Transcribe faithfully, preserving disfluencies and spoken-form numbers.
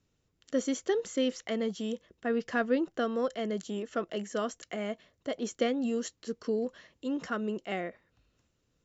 The system saves energy by recovering thermal energy from exhaust air that is then used to cool incoming air.